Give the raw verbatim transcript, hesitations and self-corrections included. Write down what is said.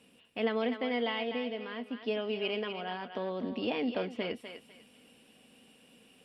El amor está en el aire y demás, y quiero vivir enamorada todo el día, entonces